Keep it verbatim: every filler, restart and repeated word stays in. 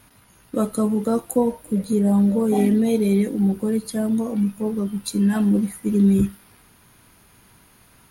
bakavuga ko kugira ngo yemerere umugore cyangwa umukobwa gukina muri filimi ye